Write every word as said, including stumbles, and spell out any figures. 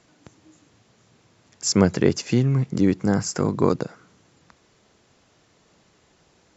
смотреть фильмы девятнадцатого года